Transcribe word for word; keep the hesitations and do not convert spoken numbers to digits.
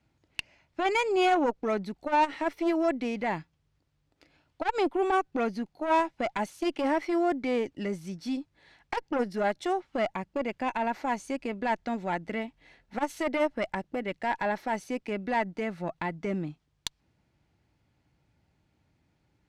Ƒe nenie wòkplɔ dukɔa hafi woɖee ɖa? Kwame Nkrumah kplɔ dukɔa ƒe asieke hafi woɖee le zi dzi. Ekplɔ dua tso ƒe akpe ɖeka alafa asieke blaatɔ̃ vɔ adre va se ɖe ƒe akpe ɖeka alafa asieke blaade vɔ ade me.